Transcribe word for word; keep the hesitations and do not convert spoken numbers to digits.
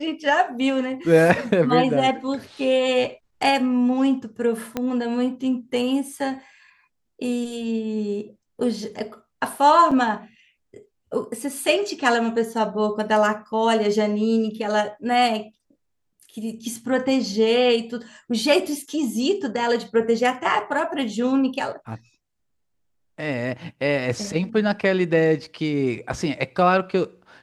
a gente já viu, né? É, é Mas é verdade. porque é muito profunda, muito intensa e o je- a forma. Você sente que ela é uma pessoa boa quando ela acolhe a Janine, que ela, né, que quis proteger e tudo. O jeito esquisito dela de proteger, até a própria June, que ela. É, é, é sempre naquela ideia de que, assim, é claro que eu,